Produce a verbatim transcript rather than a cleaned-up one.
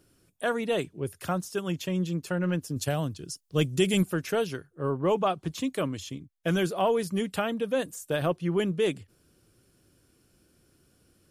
every day with constantly changing tournaments and challenges, like digging for treasure or a robot pachinko machine. And there's always new timed events that help you win big.